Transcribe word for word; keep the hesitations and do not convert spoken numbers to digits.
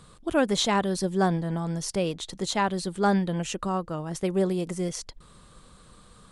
What are the shadows of London on the stage to the shadows of London or Chicago as they really exist?